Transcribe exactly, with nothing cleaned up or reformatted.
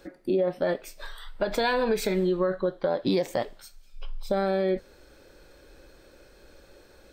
E F X. But today I'm going to be showing you work with the E F X. So